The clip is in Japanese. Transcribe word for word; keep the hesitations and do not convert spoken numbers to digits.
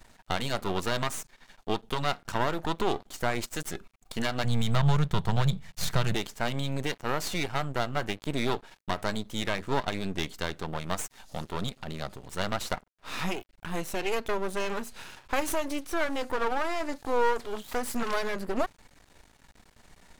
ありがとうございます。夫が変わることを期待しつつ、気長に見守るとともに、叱るべきタイミングで正しい判断ができるよう、マタニティライフを歩んでいきたいと思います。本当にありがとうございました。はい。ハイさん、ありがとうございます。ハイさん、実はね、このオンエアでこう、お伝えするの前なんですけど、